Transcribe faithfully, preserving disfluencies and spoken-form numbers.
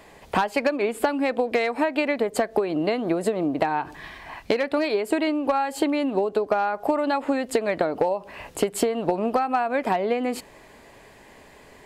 다시금 일상회복의 활기를 되찾고 있는 요즘입니다. 이를 통해 예술인과 시민 모두가 코로나 후유증을 덜고 지친 몸과 마음을 달래는